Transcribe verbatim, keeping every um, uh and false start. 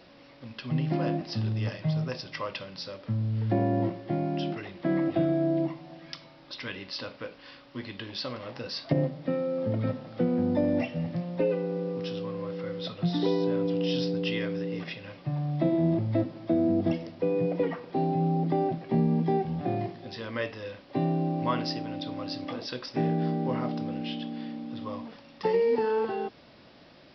into an E flat instead of the A. So that's a tritone sub, which is pretty, you know, straight edge stuff. But we could do something like this, which is one of my favourite sort of sounds, which is the G over the F, you know. And see, I made the minor seven into a minor seven point six there, or half diminished as well.